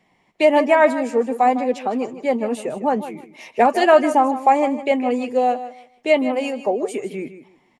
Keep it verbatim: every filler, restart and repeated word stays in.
变成第二句的时候，就发现这个场景变成了玄幻剧，然后再到第三个发现变成了一个变成了一个狗血剧，